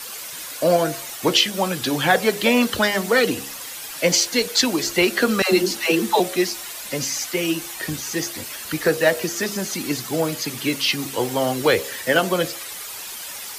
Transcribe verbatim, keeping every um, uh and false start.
on what you want to do. Have your game plan ready and stick to it. Stay committed, stay focused, and stay consistent, because that consistency is going to get you a long way. And I'm going to